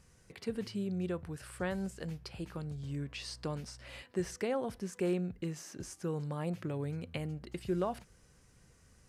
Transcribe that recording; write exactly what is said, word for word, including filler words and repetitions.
activity, meet up with friends and take on huge stunts. The scale of this game is still mind-blowing, and if you loved